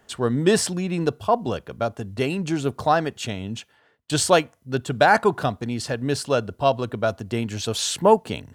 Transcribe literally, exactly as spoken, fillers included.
were misleading the public about the dangers of climate change, just like the tobacco companies had misled the public about the dangers of smoking.